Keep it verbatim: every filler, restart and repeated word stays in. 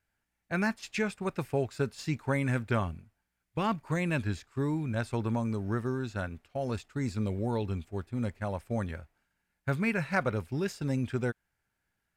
And that's just what the folks at Sea Crane have done. Bob Crane and his crew, nestled among the rivers and tallest trees in the world in Fortuna, California, have made a habit of listening to their